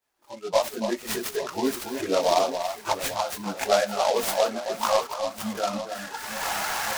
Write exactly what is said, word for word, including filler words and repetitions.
Und was denn wirklich jetzt der größte Fehler war, habe ich halt immer kleine Ausräume gemacht, die dann